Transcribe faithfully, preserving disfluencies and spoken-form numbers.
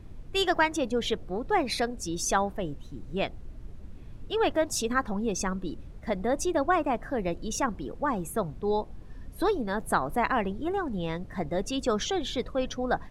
第一个关键就是不断升级消费体验，因为跟其他同业相比，肯德基的外带客人一向比外送多，所以呢，早在二零一六年，肯德基就顺势推出了